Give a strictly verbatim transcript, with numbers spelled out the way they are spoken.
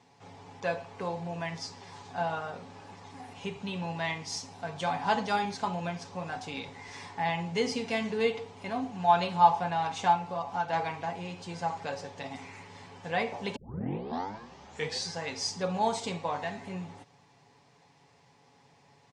the toe movements, hip knee movements, joint, her joints का movements होना चाहिए. And this you can do it, you know, morning half an hour, शाम को आधा घंटा, ये चीज़ आप कर सकते हैं, right? लेकिन exercise, the most important in